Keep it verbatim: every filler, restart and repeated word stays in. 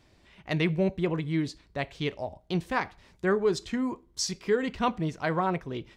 and they won't be able to use that key at all. In fact, there was two security companies, ironically,